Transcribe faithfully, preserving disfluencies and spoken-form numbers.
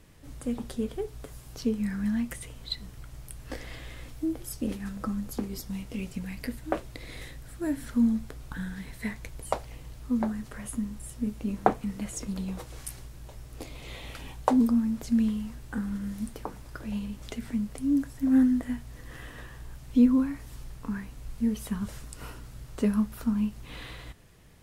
dedicated to your relaxation. In this video I'm going to use my three D microphone for full uh, effects of my presence with you in this video. I'm going to be um, doing, creating different things around the viewer or yourself to hopefully